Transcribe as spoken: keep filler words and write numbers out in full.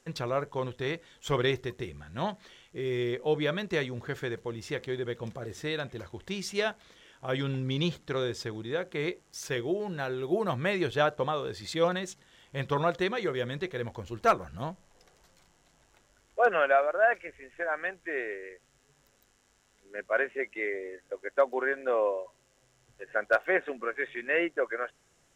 charlar con usted sobre este tema, ¿no? Eh, obviamente hay un jefe de policía que hoy debe comparecer ante la justicia, hay un ministro de seguridad que, según algunos medios, ya ha tomado decisiones en torno al tema y obviamente queremos consultarlos, ¿no? Bueno, la verdad es que sinceramente me parece que lo que está ocurriendo en Santa Fe es un proceso inédito que no